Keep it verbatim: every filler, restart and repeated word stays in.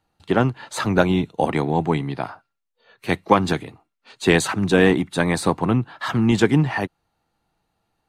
이란 상당히 어려워 보입니다. 객관적인 제삼자의 입장에서 보는 합리적인 해